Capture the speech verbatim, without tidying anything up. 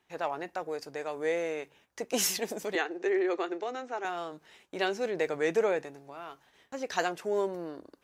대답 안 했다고 해서 내가 왜 듣기 싫은 소리 안 들으려고 하는 뻔한 사람이란 소리를 내가 왜 들어야 되는 거야. 사실 가장 좋은